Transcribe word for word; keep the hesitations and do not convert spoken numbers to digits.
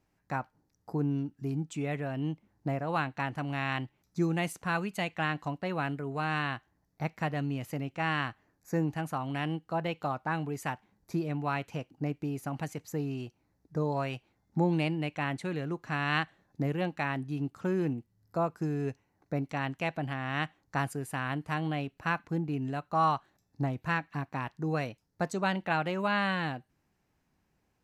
กับคุณหลินเจ๋อเหรินในระหว่างการทำงานอยู่ในสภาวิจัยกลางของไต้หวันหรือว่า Academia Sinica ซึ่งทั้งสองนั้นก็ได้ก่อตั้งบริษัท ที เอ็ม วาย Tech ในปี สองพันสิบสี่ โดยมุ่งเน้นในการช่วยเหลือลูกค้าในเรื่องการยิงคลื่นก็คือเป็นการแก้ปัญหาการสื่อสารทั้งในภาคพื้นดินแล้วก็ในภาคอากาศด้วยปัจจุบันกล่าวได้ว่า